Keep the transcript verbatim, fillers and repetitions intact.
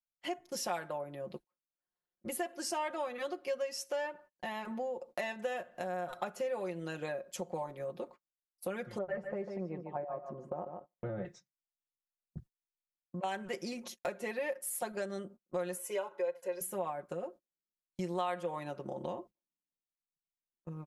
hep dışarıda oynuyorduk. Biz hep dışarıda oynuyorduk ya da işte e, bu evde e, Atari oyunları çok oynuyorduk. Sonra bir PlayStation girdi hayatımıza. Evet. Ben de ilk Atari Saga'nın böyle siyah bir Atari'si vardı. Yıllarca oynadım onu.